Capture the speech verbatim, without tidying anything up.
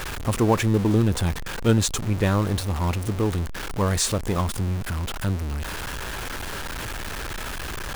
After watching the balloon attack, Ernest took me down into the heart of the building, where I slept the afternoon out and the night.